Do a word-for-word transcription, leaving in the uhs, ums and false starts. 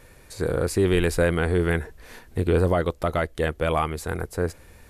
siviilissä ei mene hyvin, niin kyllä se vaikuttaa kaikkien pelaamiseen. Että se